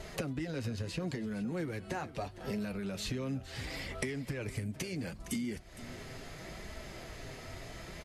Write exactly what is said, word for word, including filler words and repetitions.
También la sensación que hay una nueva etapa en la relación entre Argentina y